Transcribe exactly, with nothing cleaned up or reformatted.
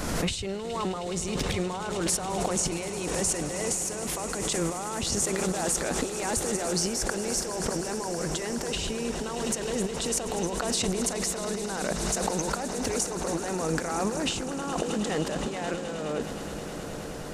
și nu am auzit primarul sau consilierii P S D să facă ceva și să se grăbească. Ei astăzi au zis că nu este o problemă urgentă și n-au înțeles de ce s-a convocat ședința extraordinară. S-a convocat pentru că este o problemă gravă și una urgentă. Iar